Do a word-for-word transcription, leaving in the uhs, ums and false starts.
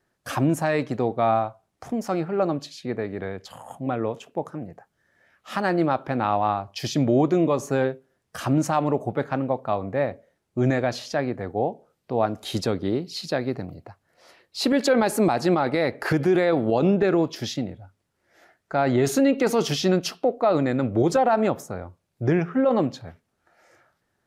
감사의 기도가 풍성히 흘러넘치시게 되기를 정말로 축복합니다. 하나님 앞에 나와 주신 모든 것을 감사함으로 고백하는 것 가운데 은혜가 시작이 되고 또한 기적이 시작이 됩니다. 십일 절 말씀 마지막에 그들의 원대로 주시니라. 그러니까 예수님께서 주시는 축복과 은혜는 모자람이 없어요. 늘 흘러넘쳐요.